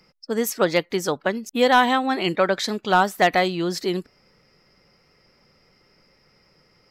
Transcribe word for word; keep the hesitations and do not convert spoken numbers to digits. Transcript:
So this project is open. Here I have one introduction class that I used in